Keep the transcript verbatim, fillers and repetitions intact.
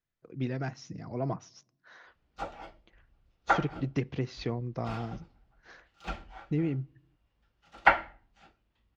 Bilemezsin ya, olamazsın. Sürekli depresyonda, ne bileyim,